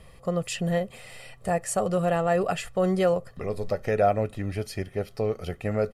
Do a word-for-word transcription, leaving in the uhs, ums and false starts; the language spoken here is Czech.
konočné, tak sa odohrávajú až v pondelok. Bylo to také dáno tím, že církev to, řekněme,